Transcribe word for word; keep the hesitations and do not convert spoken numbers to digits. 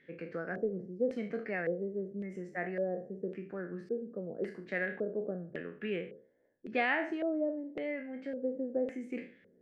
de que tú hagas ejercicio, siento que a veces es necesario darse este tipo de gustos y como escuchar al cuerpo cuando te lo pide. Ya sí, obviamente muchas veces va a existir